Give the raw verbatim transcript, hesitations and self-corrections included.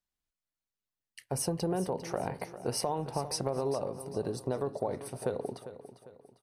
A sentimental track, the song talks about a love that is never quite fulfilled.